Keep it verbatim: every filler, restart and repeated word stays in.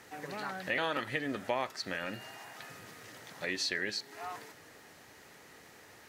Hang on, I'm hitting the box, man. Are you serious?